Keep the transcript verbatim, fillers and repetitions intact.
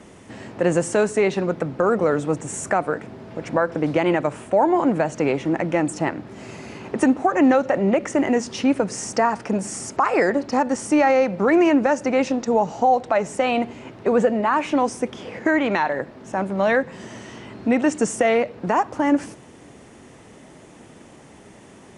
that his association with the burglars was discovered, which marked the beginning of a formal investigation against him. It's important to note that Nixon and his chief of staff conspired to have the C I A bring the investigation to a halt by saying it was a national security matter. Sound familiar? Needless to say, that plan